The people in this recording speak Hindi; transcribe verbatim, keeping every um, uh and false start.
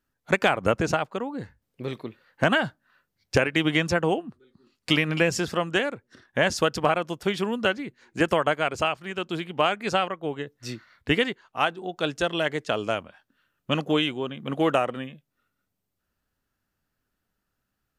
अरे घर दाते साफ करोगे, बिल्कुल, है ना। Charity begins at home, cleanliness is from there है। स्वच्छ भारत उत्थों ही शुरू होंदा जी। जे तुहाडा घर साफ नहीं तो तुसीं की बाहर की साफ रखोगे जी, ठीक है जी। अज वो कल्चर लैके चलदा मैं, मैनूं कोई ईगो नहीं, मैनूं कोई डर नहीं।